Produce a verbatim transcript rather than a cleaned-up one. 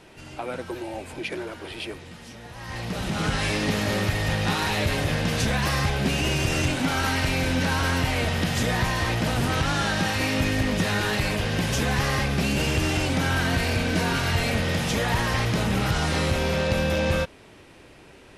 a ver cómo funciona la posición.